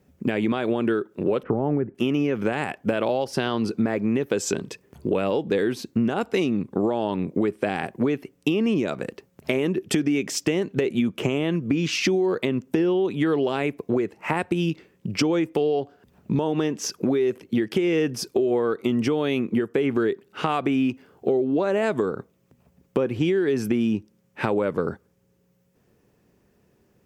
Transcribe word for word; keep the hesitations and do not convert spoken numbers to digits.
Now, you might wonder, what's wrong with any of that? That all sounds magnificent. Well, there's nothing wrong with that, with any of it. And to the extent that you can, be sure and fill your life with happy, joyful moments with your kids or enjoying your favorite hobby or whatever. But here is the however.